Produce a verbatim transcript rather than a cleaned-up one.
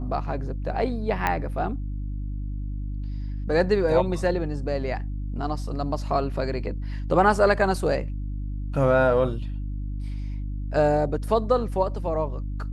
بقى حجز بتاع اي حاجه، فاهم؟ بجد بيبقى يوم مثالي بالنسبه لي، يعني ان انا أص... لما اصحى الفجر كده. طب انا هسألك انا سؤال. طب قول لي. أه بتفضل في وقت فراغك